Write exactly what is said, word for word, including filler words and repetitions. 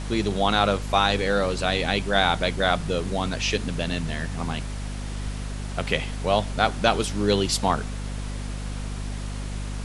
basically the one out of five arrows I, I grabbed. I grabbed the one that shouldn't have been in there. I'm like, okay, well, that, that was really smart.